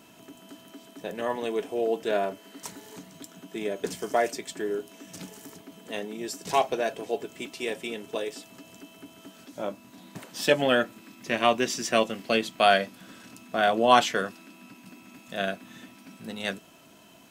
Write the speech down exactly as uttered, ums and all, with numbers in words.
that normally would hold uh, the uh, Bits for Bytes extruder, and use the top of that to hold the P T F E in place. Uh, similar to how this is held in place by by a washer. Uh, and then you have